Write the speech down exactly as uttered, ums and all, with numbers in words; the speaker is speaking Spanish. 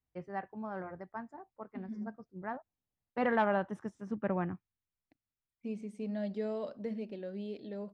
ese dar como dolor de panza porque no uh-huh. estás acostumbrado, pero la verdad es que está súper bueno. Sí, sí, sí, no, yo desde que lo vi, luego